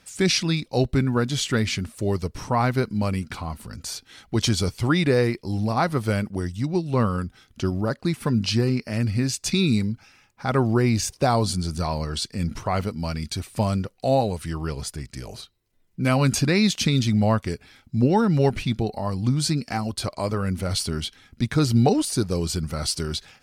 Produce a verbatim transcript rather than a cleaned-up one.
officially open registration for the Private Money Conference, which is a three-day live event where you will learn directly from Jay and his team how to raise thousands of dollars in private money to fund all of your real estate deals. Now, in today's changing market, more and more people are losing out to other investors because most of those investors